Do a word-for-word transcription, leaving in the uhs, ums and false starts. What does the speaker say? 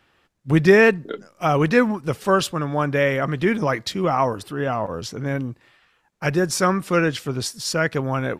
We did, uh, we did the first one in one day. I mean, dude, like two hours, three hours. And then I did some footage for the second one. It,